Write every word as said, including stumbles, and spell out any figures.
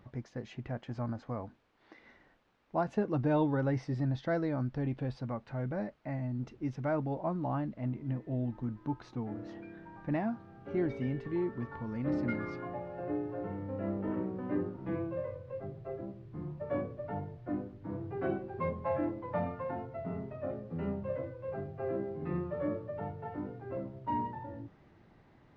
topics that she touches on as well. Lightset Lavelle releases in Australia on thirty-first of October and is available online and in all good bookstores. For now, here is the interview with Paulina Simmers.